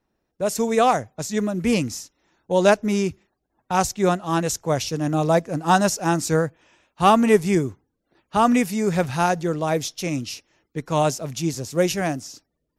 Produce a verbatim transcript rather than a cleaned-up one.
That's who we are as human beings. Well, let me ask you an honest question, and I'd like an honest answer. How many of you, how many of you have had your lives changed because of Jesus? Raise your hands.